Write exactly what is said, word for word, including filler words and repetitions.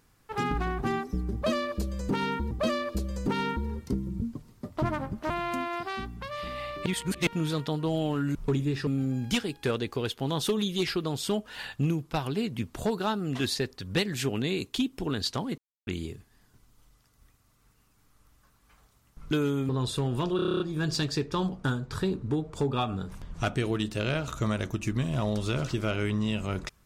Nous entendons Olivier Chaud, directeur des correspondances, Olivier Chaudenson, nous parler du programme de cette belle journée qui, pour l'instant, est payé. Le dans son vendredi vingt-cinq septembre, un très beau programme. Apéro littéraire, comme à l'accoutumée, à onze heures, qui va réunir